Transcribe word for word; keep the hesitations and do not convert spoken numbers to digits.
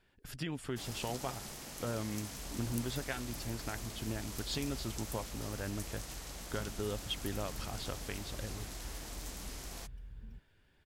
fordi hun følte sig sårbar. Øhm, men hun vil så gerne lige tage en snak med turneringen på et senere tidspunkt for at finde ud af, hvordan man kan gøre det bedre for spillere og presse og fans og alle.